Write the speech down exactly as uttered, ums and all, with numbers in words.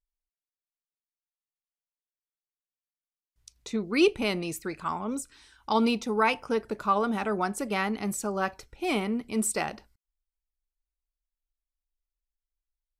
To repin these three columns, I'll need to right-click the column header once again and select Pin instead.